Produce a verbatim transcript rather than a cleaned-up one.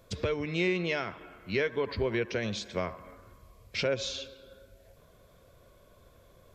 spełnienia Jego człowieczeństwa przez